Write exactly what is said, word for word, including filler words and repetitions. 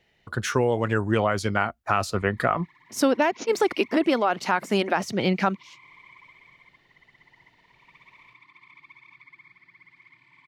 control when you're realizing that passive income. So that seems like it could be a lot of tax on the investment income.